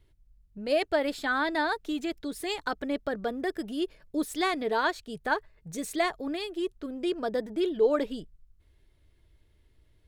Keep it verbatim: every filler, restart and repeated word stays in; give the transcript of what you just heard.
में परेशान आं की जे तुसें अपने प्रबंधक गी उसलै निराश कीता जिसलै उ'नें गी तुं'दी मदद दी लोड़ ही।